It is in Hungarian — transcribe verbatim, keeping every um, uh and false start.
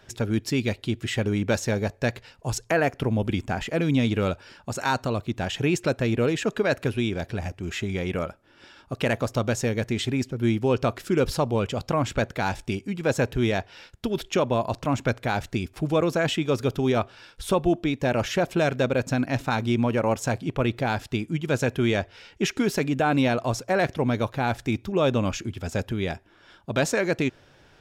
Résztvevő cégek képviselői beszélgettek az elektromobilitás előnyeiről, az átalakítás részleteiről és a következő évek lehetőségeiről. A kerekasztal beszélgetés résztvevői voltak Fülöp Szabolcs, a Transpet Kft. Ügyvezetője, Tóth Csaba, a Transpet Kft. Fuvarozási igazgatója, Szabó Péter, a Schaeffler Debrecen ef á gé Magyarország Ipari Kft. Ügyvezetője, és Kőszegi Dániel, az Elektromega Kft. Tulajdonos ügyvezetője. A beszélgetés